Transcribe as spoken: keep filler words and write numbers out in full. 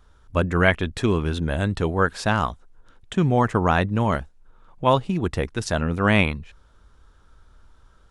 but directed two of his men to work south, two more to ride north, while he would take the center of the range.